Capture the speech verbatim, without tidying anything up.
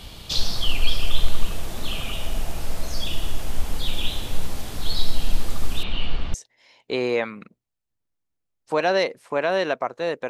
Eh, fuera de, fuera de la parte de